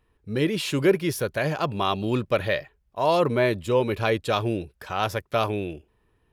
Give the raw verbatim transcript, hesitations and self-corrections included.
میری شوگر کی سطح اب معمول پر ہے اور میں جو مٹھائی چاہوں کھا سکتا ہوں۔